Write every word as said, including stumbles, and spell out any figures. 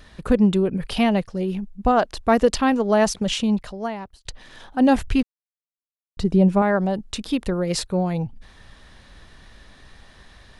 I couldn't do it mechanically, but by the time the last machine collapsed, enough people to the environment to keep the race going.